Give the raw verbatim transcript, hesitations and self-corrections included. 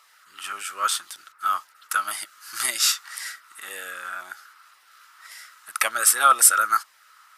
جورج واشنطن. اه تمام ماشي. اه... هتكمل اسئله ولا اسال انا؟